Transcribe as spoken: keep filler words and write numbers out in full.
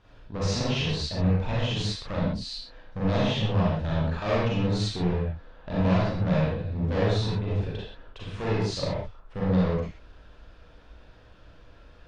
licentious and rapacious prince, the nation might found courage in despair, and might have made a convulsive effort to free itself from the